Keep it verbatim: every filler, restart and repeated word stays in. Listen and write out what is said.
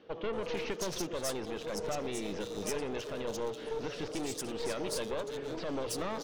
Potem oczywiście konsultowanie z mieszkańcami, ze spółdzielnią mieszkaniową, ze wszystkimi instytucjami tego, co można